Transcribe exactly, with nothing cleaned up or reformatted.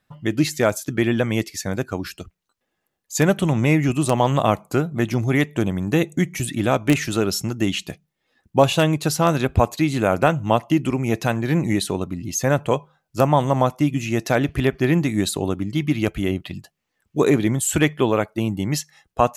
ve dış siyaseti belirleme yetkisine de kavuştu. Senatonun mevcudu zamanla arttı ve Cumhuriyet döneminde üç yüz ila beş yüz arasında değişti. Başlangıçta sadece patricilerden maddi durumu yetenlerin üyesi olabildiği senato, zamanla maddi gücü yeterli pleblerin de üyesi olabildiği bir yapıya evrildi. Bu evrimin sürekli olarak değindiğimiz